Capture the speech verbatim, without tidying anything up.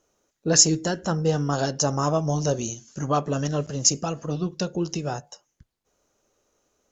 La ciutat també emmagatzemava molt de vi, probablement el principal producte cultivat.